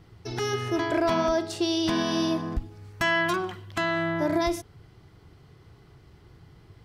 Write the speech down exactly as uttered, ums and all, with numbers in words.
Прочие